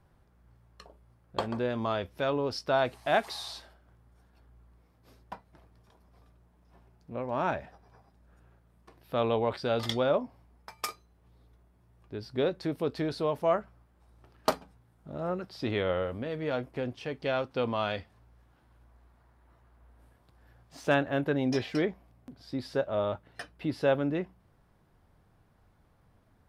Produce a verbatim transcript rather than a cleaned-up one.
And then my fellow Stag X. All right. Fellow works as well. This is good. Two for two so far. Uh, let's see here. Maybe I can check out uh, my Saint Anthony Industry C uh, P seventy.